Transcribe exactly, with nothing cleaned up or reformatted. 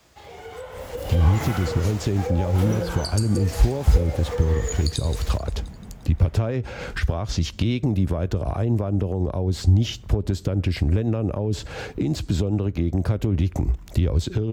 die Mitte des neunzehnten Jahrhunderts vor allem im Vorfeld des Bürgerkriegs auftrat. Die Partei sprach sich gegen die weitere Einwanderung aus nicht-protestantischen Ländern aus, insbesondere gegen Katholiken, die aus